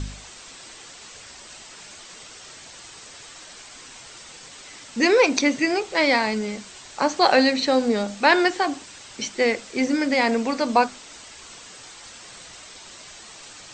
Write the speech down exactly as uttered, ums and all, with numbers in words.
Değil mi? Kesinlikle yani. Asla öyle bir şey olmuyor. Ben mesela işte İzmir'de yani burada bak